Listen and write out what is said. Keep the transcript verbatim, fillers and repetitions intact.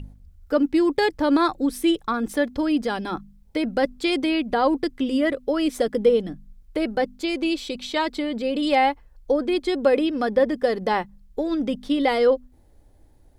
computer थमां उस्सी answer थ्होई जाना ते बच्चे दे डाउट क्लियर होई सकदे न ते बच्चे दी शिक्षा च जेह्ड़ी ऐ ओह्दे च बड़ी मदद करदा ऐ हून दिक्खी लैओ